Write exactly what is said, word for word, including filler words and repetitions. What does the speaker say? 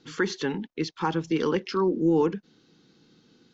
Friston is part of the electoral ward